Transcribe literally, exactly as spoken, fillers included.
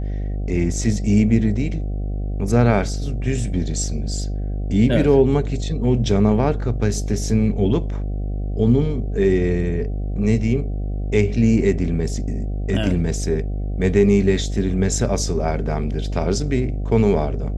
Eee, siz iyi biri değil, zararsız, düz birisiniz. İyi biri Evet. olmak için o canavar kapasitesinin olup onun eee, ne diyeyim ehli edilmesi Evet. edilmesi, medenileştirilmesi asıl erdemdir tarzı bir konu vardı.